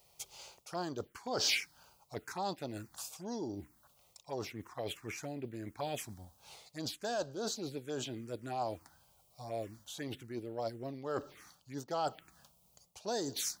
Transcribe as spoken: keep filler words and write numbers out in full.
trying to push a continent through ocean crust was shown to be impossible. Instead, this is the vision that now uh, seems to be the right one, where you've got plates